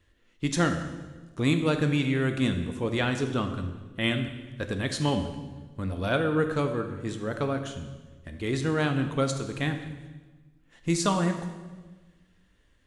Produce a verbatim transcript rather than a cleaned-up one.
He turned, gleamed like a meteor again before the eyes of Duncan, and, at the next moment, when the latter recovered his recollection and gazed around in quest of the captive, he saw him